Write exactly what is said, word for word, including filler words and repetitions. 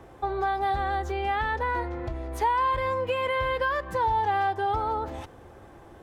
망하지 않아 다른 길을 걷더라도